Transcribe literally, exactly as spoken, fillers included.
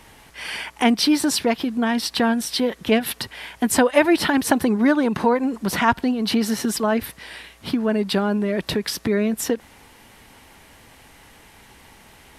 And Jesus recognized John's gift. And so every time something really important was happening in Jesus' life, he wanted John there to experience it.